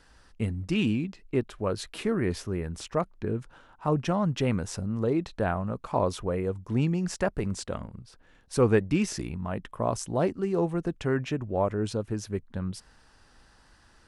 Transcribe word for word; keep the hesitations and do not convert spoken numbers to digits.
Indeed, it was curiously instructive how John Jameson laid down a causeway of gleaming stepping-stones, so that Deasy might cross lightly over the turgid waters of his victims.